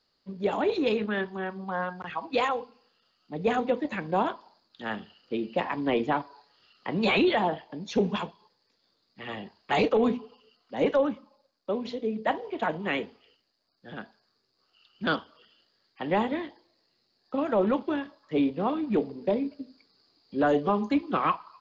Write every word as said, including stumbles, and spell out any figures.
giỏi vậy mà mà mà mà không giao, mà giao cho cái thằng đó. À, thì cái anh này sao? Ảnh nhảy ra, ảnh xung phong. À, để tôi, để tôi, tôi sẽ đi đánh cái trận này. À, à, thành ra đó, có đôi lúc á, thì nó dùng cái lời ngon tiếng ngọt